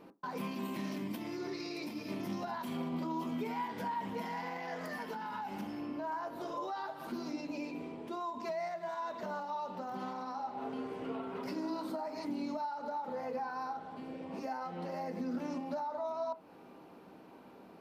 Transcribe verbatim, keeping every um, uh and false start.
やってくるんだろう